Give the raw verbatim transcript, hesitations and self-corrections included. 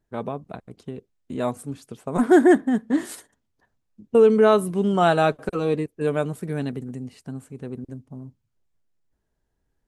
Galiba belki yansımıştır sana. Sanırım biraz bununla alakalı öyle hissediyorum. Ben nasıl güvenebildin işte nasıl gidebildin falan.